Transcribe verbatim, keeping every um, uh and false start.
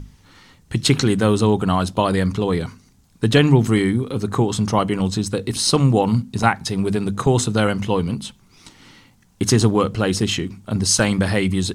particularly those organised by the employer. The general view of the courts and tribunals is that if someone is acting within the course of their employment, it is a workplace issue and the same behaviours